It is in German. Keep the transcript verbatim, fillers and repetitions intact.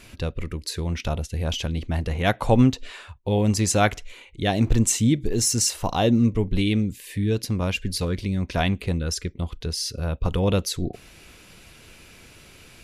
der Produktionsstart, dass der Hersteller nicht mehr hinterherkommt. Und sie sagt, ja, im Prinzip ist es vor allem ein Problem für zum Beispiel Säuglinge und Kleinkinder. Es gibt noch das äh, Pardon dazu.